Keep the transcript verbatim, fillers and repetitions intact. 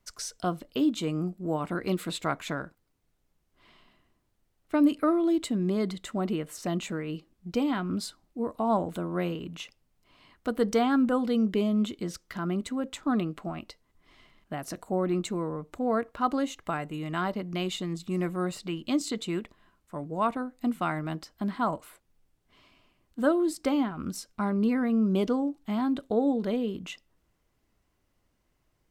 of aging water infrastructure. From the early to mid-twentieth century, dams were all the rage. But the dam-building binge is coming to a turning point. That's according to a report published by the United Nations University Institute for Water, Environment, and Health. Those dams are nearing middle and old age.